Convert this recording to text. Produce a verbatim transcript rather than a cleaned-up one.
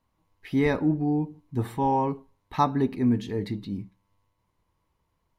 Pierre Ubu The Fall Public Image Ltd.